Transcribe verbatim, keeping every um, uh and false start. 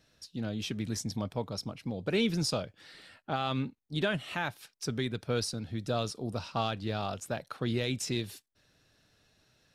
you know, you should be listening to my podcast much more. But even so, um, you don't have to be the person who does all the hard yards, that creative